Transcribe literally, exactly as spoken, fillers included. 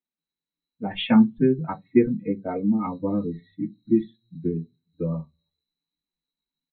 La chanteuse affirme également avoir reçu plus de d'or.